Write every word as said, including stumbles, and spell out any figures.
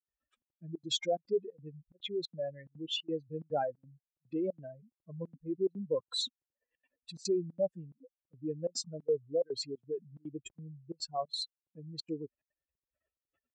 and the distracted and impetuous manner in which he has been diving, day and night, among papers and books, to say nothing of the immense number of letters he has written me between this house and Mister Wick.